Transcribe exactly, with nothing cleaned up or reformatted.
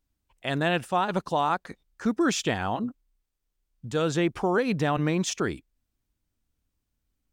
And then at five o'clock, Cooperstown does a parade down Main Street.